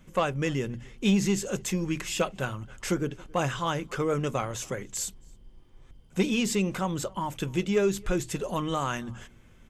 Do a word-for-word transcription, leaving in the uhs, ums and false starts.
five million eases a two-week shutdown triggered by high coronavirus rates. The easing comes after videos posted online